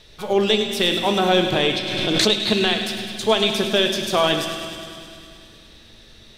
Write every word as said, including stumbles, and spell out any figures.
Or LinkedIn on the homepage and click connect twenty to thirty times.